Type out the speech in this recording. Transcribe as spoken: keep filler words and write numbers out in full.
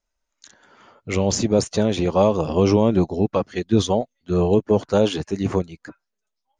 Jean-Sébastien Girard rejoint le groupe après deux ans de reportage téléphonique.